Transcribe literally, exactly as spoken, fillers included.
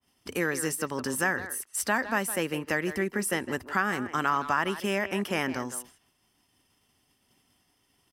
Irresistible desserts. Start by saving thirty-three percent with Prime on all body care and candles.